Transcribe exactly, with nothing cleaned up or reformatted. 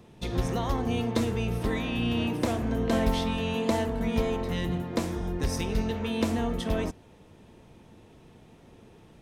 She was longing to be free from the life she had created. There seemed to be no choice.